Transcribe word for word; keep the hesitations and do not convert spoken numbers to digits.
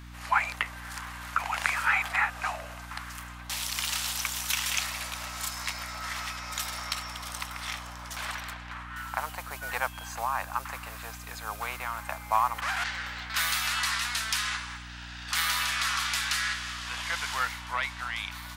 White going behind that knoll. I don't think we can get up the slide. I'm thinking just, is there a way down at that bottom? The strip is where it's bright green.